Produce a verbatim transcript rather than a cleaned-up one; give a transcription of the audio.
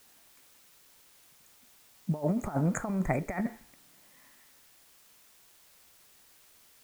Bổn phận không thể tránh.